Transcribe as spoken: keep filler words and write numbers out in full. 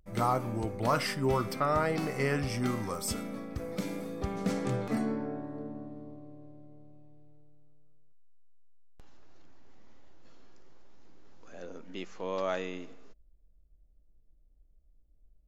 God will bless your time as you listen. Well, before I